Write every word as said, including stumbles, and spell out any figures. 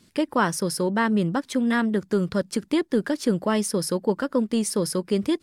Kết quả xổ số ba miền Bắc Trung Nam được tường thuật trực tiếp từ các trường quay xổ số của các công ty xổ số kiến thiết